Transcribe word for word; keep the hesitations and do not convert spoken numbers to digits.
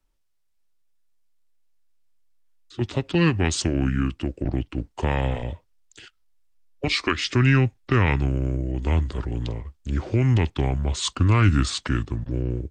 そう、例えばそういうところとか、もしくは人によってあの、なんだろうな、日本だとあんま少ないですけれども、